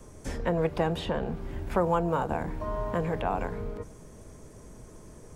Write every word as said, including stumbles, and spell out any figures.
and redemption for one mother and her daughter.